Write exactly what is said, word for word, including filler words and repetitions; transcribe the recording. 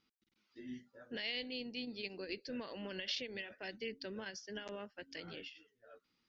nayo ni indi ngingo ituma umuntu ashimira Padiri Thomas n'abo bafatanyije